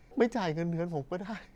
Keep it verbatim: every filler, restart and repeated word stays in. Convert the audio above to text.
ไม่จ่ายเงินเดือนผมก็ได้